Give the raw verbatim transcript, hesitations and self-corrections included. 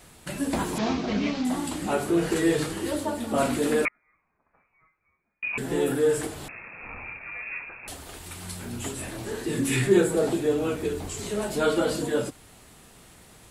Alcun că ești partener te iubesc te iubesc atât de mult că mi-aș da și viața.